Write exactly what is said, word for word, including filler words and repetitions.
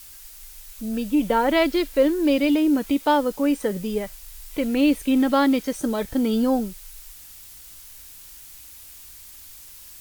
मिगी डर ऐ जे फिल्म मेरे लेई मती भावुक होई सकदी ऐ ते में इसगी नभाने च समर्थ नेईं होङ।